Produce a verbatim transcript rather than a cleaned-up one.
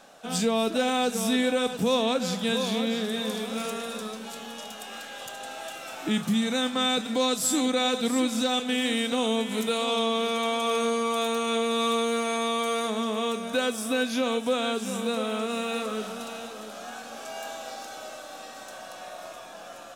جاده زیر پاش کشیدم ای پیرمرد با صورت رو زمین افتاد دستشو بستم